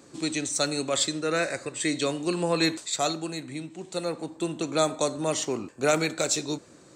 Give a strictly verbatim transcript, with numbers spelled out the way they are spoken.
পেয়েছেন স্থানীয় বাসিন্দারা। এখন সেই জঙ্গলমহলের শালবনির ভীমপুর থানার প্রত্যন্ত গ্রাম কদমাশোল গ্রামের কাছে